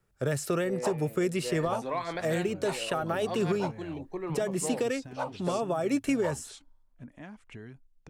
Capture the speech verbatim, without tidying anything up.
Restaurant जे buffet जी शेवा अहिड़ी त शानाइती हुई, जा ॾिसी करे मां वाइड़ी थी वियसि।